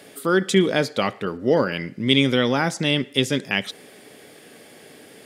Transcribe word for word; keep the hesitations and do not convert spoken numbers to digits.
referred to as Doctor Warren, meaning their last name isn't actually